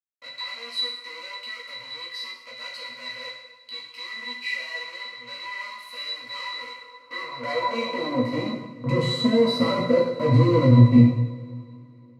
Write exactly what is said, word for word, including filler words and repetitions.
अठारह सौ तेरह के अभिलेख से पता चलता है कि कैम्ब्रिज शहर में बलिवान फैन गांव में एक डायनी टोन थी जो सौ साल तक अजीर्ण रही थी।